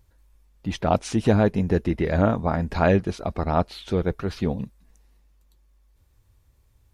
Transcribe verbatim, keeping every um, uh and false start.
Die Staatssicherheit in der D D R war ein Teil des Apparats zur Repression.